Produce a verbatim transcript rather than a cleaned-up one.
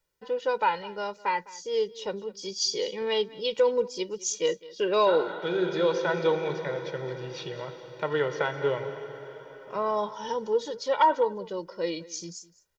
就是要把那个法器全部集齐，因为一周目集不齐，只有不是只有三周目才能全部集齐吗？它不是有三个吗？哦，好像不是，其实二周目就可以集齐，